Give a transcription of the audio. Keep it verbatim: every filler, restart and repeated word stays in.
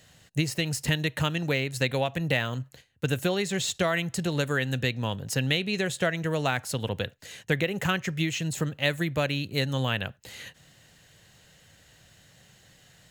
These things tend to come in waves. They go up and down. But the Phillies are starting to deliver in the big moments, and maybe they're starting to relax a little bit. They're getting contributions from everybody in the lineup.